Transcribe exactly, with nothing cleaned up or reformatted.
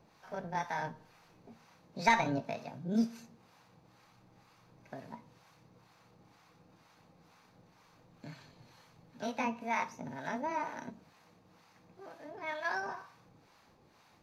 Kurwa, to żaden nie powiedział. Nic. Kurwa. I tak zawsze, no, no, no. No, no.